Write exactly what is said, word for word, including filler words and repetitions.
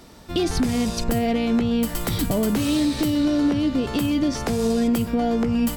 І смерть переміг, один ти великий і достойний хвали.